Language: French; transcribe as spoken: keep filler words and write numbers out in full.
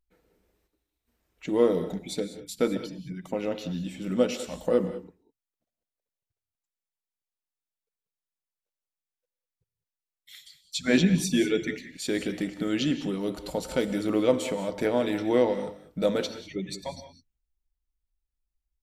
Tu vois, euh, qu'on puisse aller au stade et qu'il y ait des écrans géants qui diffusent le match, c'est incroyable. T'imagines si, euh, la tec- si avec la technologie, ils pouvaient retranscrire avec des hologrammes sur un terrain les joueurs euh, d'un match qui se joue à distance?